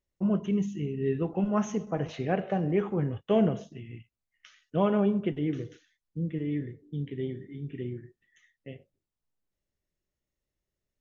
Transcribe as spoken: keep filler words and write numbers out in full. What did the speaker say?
¿Cómo, tienes, eh, ¿Cómo hace para llegar tan lejos en los tonos? Eh, no, no, increíble, increíble, increíble, increíble. Eh,